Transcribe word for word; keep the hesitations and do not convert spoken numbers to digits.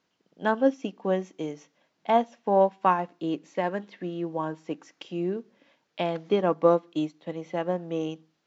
Number sequence is S four five eight seven three one six Q and date of birth is twenty seven May